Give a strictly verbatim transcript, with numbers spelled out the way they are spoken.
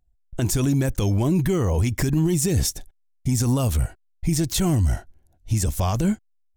Until he met the one girl he couldn't resist. He's a lover. He's a charmer. He's a father.